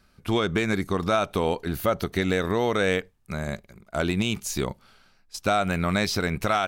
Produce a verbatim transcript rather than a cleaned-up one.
Tu hai ben ricordato il fatto che l'errore eh, all'inizio sta nel non essere entrati